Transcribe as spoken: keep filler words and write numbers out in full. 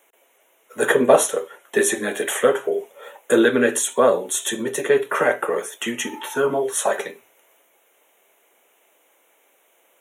The combustor, designated float wall, eliminates welds to mitigate crack growth due to thermal cycling.